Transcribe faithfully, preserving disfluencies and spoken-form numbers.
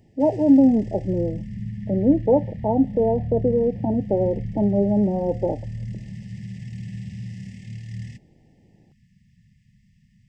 What Remains of Me? A new book on sale February twenty-third from William Morrow Books.